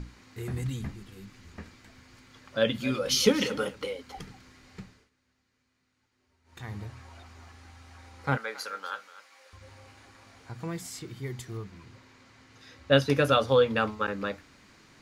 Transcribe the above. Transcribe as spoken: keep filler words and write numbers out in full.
A very good idea. Are you sure about that? Kinda. Kind of maybe so or not. How come I hear two of you? That's because I was holding down my mic.